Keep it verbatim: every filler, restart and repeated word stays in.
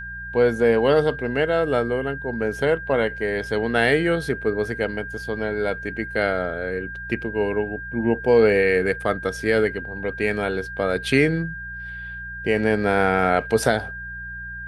Pues de buenas a primeras las logran convencer para que se una a ellos y pues básicamente son el- la típica, el típico gru- grupo de, de fantasía de que por ejemplo tienen al espadachín, tienen a, pues a,